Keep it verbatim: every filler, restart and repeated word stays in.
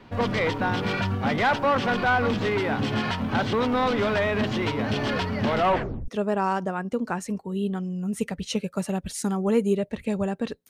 Coqueta, allá por Santa Lucia, a suo novio le decía, ora... Troverà davanti a un caso in cui non, non si capisce che cosa la persona vuole dire, perché quella per-